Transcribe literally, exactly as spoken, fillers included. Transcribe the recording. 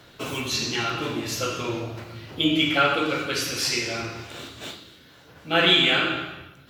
consegnato, mi è stato indicato per questa sera. Maria